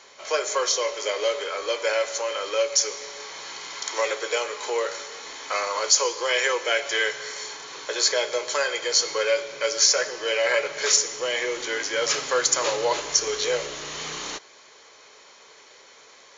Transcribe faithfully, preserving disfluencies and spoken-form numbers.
I play first off because I love it. I love to have fun. I love to run up and down the court. Um, I told Grant Hill back there, I just got done playing against him, but as a second grader, I had a Piston Grant Hill jersey. That was the first time I walked into a gym.